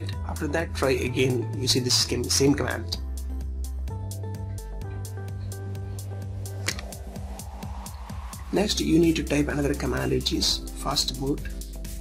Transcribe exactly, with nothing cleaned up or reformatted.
After that, try again. You see this same command. Next, you need to type another command, which is fastboot.